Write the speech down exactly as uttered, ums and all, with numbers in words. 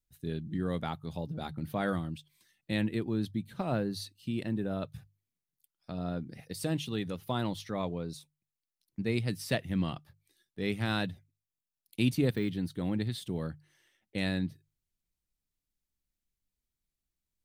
the Bureau of Alcohol, Tobacco, and Firearms. And it was because he ended up, uh, essentially the final straw was they had set him up. They had A T F agents go into his store, and